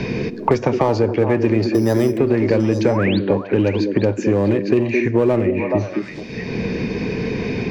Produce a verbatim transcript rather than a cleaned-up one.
Questa fase prevede l'insegnamento del galleggiamento, della respirazione, degli scivolamenti.